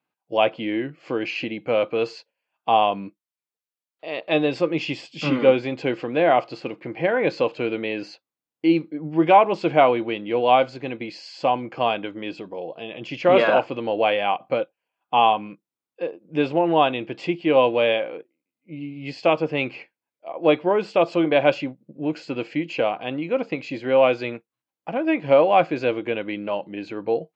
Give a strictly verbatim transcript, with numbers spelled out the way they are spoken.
like you for a shitty purpose. Um, and, and then something she she mm. goes into from there after sort of comparing herself to them is, regardless of how we win, your lives are going to be some kind of miserable. And, and she tries yeah. to offer them a way out. But um, there's one line in particular where you start to think, like Rose starts talking about how she looks to the future, and you got to think she's realizing, I don't think her life is ever going to be not miserable.